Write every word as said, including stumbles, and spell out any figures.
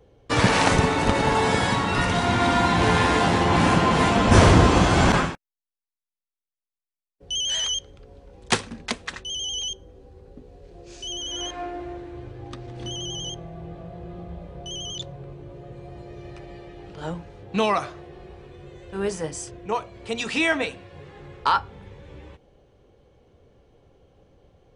Hello? Nora! Who is this? Nora, can you hear me? Uh...